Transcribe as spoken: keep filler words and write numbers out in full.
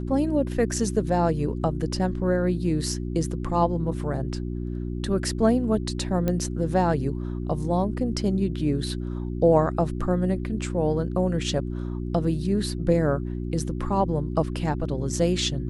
Explain what fixes the value of the temporary use is the problem of rent. To explain what determines the value of long-continued use or of permanent control and ownership of a use bearer is the problem of capitalization.